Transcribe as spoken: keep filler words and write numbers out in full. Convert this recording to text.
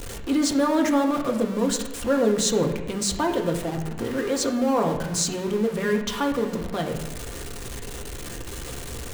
It is melodrama of the most thrilling sort, in spite of the fact that there is a moral concealed in the very title of the play.